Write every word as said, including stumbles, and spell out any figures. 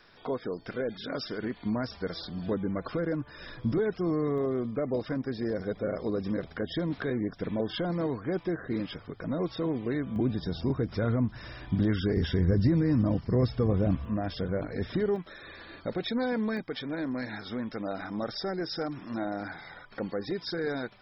Кофилд Ред Джаз, Рип Мастерс, Бобби Макферрин. Дуэту Дабл Фэнтези гэта Уладзімир Ткаченко, Віктор Малчанаў. Гэтых і іншых выканаўцаў вы будете слухаць цягам бліжэйшай гадзіны наўпроставага нашага эфіру. А пачынаем мы, пачынаем мы з Уінтона Марсаліса. Композиция,